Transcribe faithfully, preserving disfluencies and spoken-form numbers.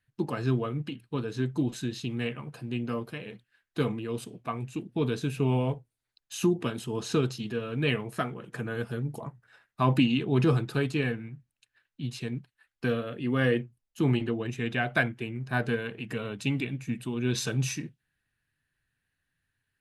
不管是文笔或者是故事性内容，肯定都可以对我们有所帮助，或者是说书本所涉及的内容范围可能很广。好比我就很推荐以前的一位著名的文学家但丁，他的一个经典巨作就是《神曲》。